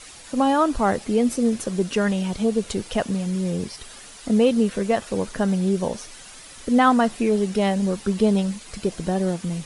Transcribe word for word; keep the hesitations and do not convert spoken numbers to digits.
For my own part, the incidents of the journey had hitherto kept me amused, and made me forgetful of coming evils, but now my fears again were beginning to get the better of me.